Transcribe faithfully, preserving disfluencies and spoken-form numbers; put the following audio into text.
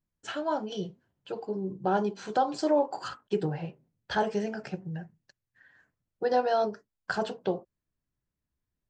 상황이 쪼끔 많이 부담스러울 것 같기도 해, 다르게 생각해 보면. 왜냐면 가족도